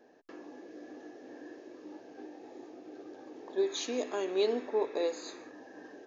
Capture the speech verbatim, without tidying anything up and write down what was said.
включи аминку с